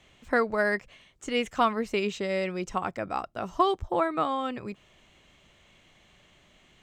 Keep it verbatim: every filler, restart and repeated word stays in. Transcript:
her work. Today's conversation, we talk about the hope hormone. We